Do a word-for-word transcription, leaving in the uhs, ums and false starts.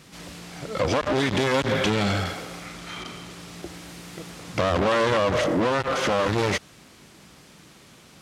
What we did uh, by way of work for his